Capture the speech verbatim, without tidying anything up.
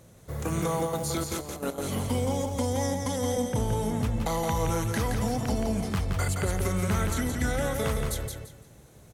from now on to forever. Boom, boom, boom, boom. I wanna go boom, boom. Let's spend the night together.